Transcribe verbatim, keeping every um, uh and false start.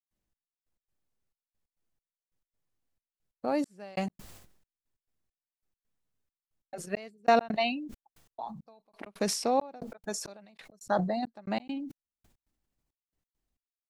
Pois é. Às vezes ela nem contou para a professora, a professora nem ficou sabendo também.